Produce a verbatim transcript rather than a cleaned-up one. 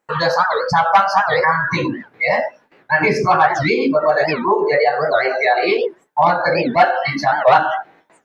sudah sampai Sabang sampai Anting ya. Nanti setelah haji Bapak dan Ibu jadi anggota I T I I mohon terlibat di cabang